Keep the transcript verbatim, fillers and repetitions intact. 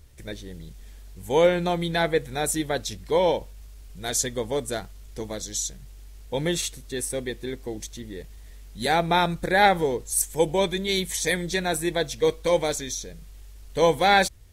na ziemi. Wolno mi nawet nazywać go, naszego wodza, towarzyszem. Pomyślcie sobie tylko uczciwie. Ja mam prawo swobodnie i wszędzie nazywać go towarzyszem. Towarzysz